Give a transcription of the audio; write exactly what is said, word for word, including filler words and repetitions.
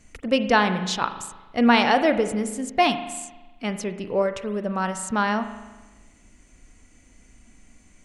The big diamond shops. And my other business is banks, answered the orator with a modest smile.